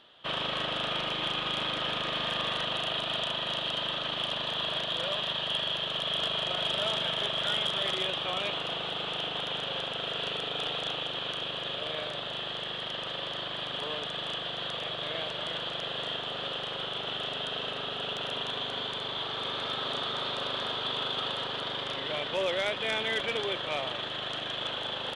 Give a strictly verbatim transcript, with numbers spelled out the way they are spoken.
Pull it right down there to the wood pile.